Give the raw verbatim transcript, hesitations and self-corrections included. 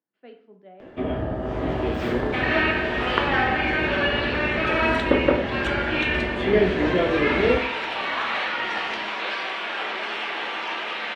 fateful day. 시간이 중요한 거죠?